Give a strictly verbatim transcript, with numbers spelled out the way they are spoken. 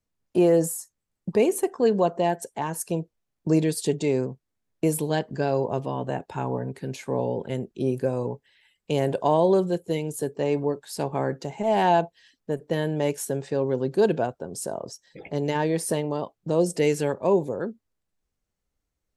is basically what that's asking leaders to do is let go of all that power and control and ego and all of the things that they work so hard to have that then makes them feel really good about themselves. And now you're saying, well, those days are over.